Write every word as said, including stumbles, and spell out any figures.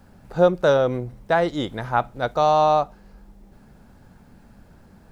เพิ่มเติมได้อีกนะครับแล้วก็